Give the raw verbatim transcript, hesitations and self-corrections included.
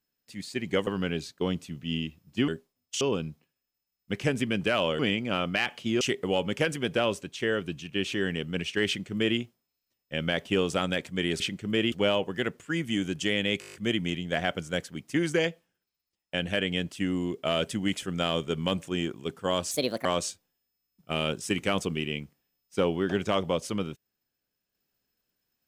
to city government is going to be doing. And Mackenzie Mendel are doing. Uh, Matt Keel, well, Mackenzie Mendel is the chair of the Judiciary and Administration Committee, and Matt Keel is on that committee. committee. Well, we're going to preview the J and A committee meeting that happens next week, Tuesday, and heading into uh, two weeks from now, the monthly La Crosse City of La Crosse uh, City Council meeting. So we're going to talk about some of the